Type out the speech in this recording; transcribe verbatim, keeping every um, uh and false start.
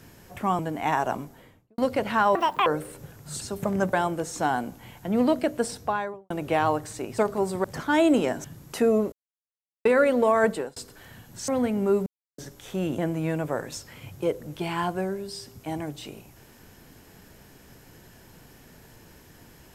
electron and atom. You look at how Earth, so from the around the sun, and you look at the spiral in a galaxy, circles are tiniest to very largest. Swirling movement is key in the universe. It gathers energy.